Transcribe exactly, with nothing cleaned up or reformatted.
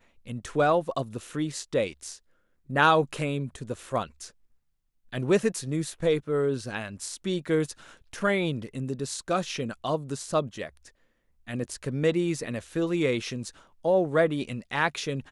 in twelve of the free states, now came to the front, and with its newspapers and speakers trained in the discussion of the subject, and its committees and affiliations already in action